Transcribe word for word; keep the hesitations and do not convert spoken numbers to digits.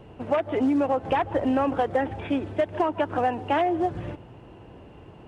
Vote numéro quatre, nombre d'inscrits sept cent quatre-vingt-quinze.